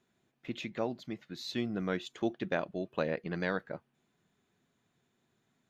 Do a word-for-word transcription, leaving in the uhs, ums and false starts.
Pitcher Goldsmith was soon the most talked about ballplayer in America.